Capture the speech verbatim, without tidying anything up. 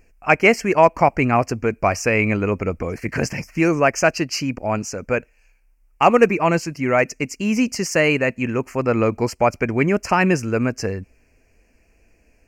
I guess we are copping out a bit by saying a little bit of both because that feels like such a cheap answer. But I'm going to be honest with you, right? It's easy to say that you look for the local spots, but when your time is limited,